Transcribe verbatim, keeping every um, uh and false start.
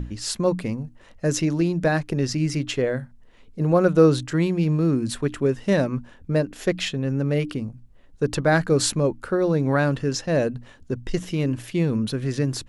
smoking, as he leaned back in his easy chair, in one of those dreamy moods which with him meant fiction in the making, the tobacco smoke curling round his head, the Pythian fumes of his inspiration.